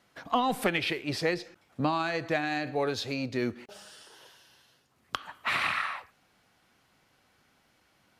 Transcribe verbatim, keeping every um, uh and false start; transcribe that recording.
I'll finish it, he says. My dad, what does he do?